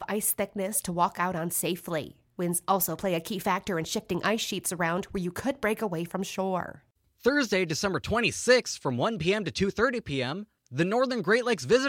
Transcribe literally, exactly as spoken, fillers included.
ice thickness to walk out on safely. Winds also play a key factor in shifting ice sheets around where you could break away from shore. Thursday, December twenty-sixth, from one p.m. to two thirty p.m., the Northern Great Lakes Visitor